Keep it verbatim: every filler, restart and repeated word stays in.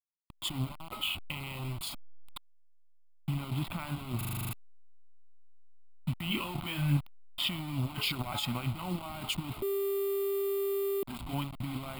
some lunch and, you know, just kind of be open to what you're watching. Like, don't watch with it's going to be like